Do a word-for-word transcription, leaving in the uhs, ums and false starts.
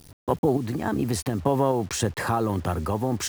Popołudniami występował przed halą targową przy